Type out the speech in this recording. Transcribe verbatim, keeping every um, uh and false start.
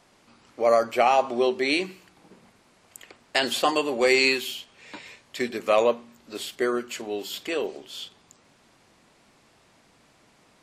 what our job will be, and some of the ways to develop the spiritual skills